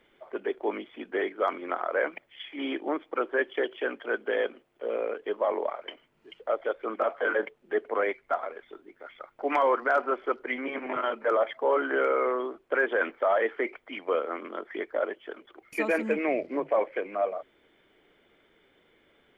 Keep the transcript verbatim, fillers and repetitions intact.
de comisii de examinare și unsprezece centre de uh, evaluare. Deci astea sunt datele de proiectare, să zic așa. Acum urmează să primim de la școli uh, prezența efectivă în fiecare centru. Evident, nu, nu s-au semnalat.